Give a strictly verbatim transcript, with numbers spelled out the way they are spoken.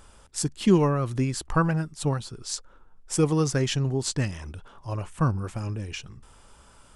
Secure of these permanent sources, civilization will stand on a firmer foundation.